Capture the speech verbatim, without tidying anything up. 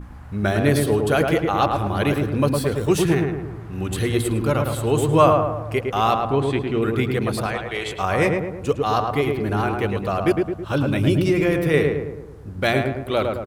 میں نے سوچا کہ آپ ہماری خدمت سے خوش ہیں۔ مجھے یہ سن کر افسوس ہوا کہ آپ کو سیکیورٹی کے مسائل پیش آئے جو آپ کے اطمینان کے مطابق حل نہیں کیے گئے تھے۔ Bank clerk